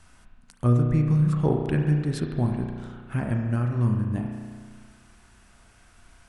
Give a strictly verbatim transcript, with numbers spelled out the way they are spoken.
Other people have hoped and been disappointed. I am not alone in that.